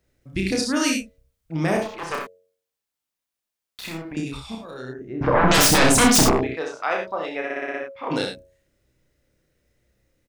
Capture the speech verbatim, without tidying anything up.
Because really, magic is a to be hard is honestly nonsensical because I'm playing an opponent.